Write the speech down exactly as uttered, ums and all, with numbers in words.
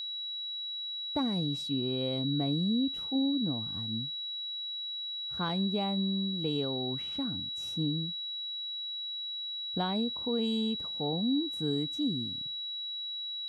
待雪没初暖，寒烟柳上青。来窥童子髻，